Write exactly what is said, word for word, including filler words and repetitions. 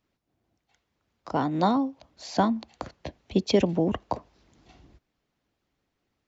канал санкт петербург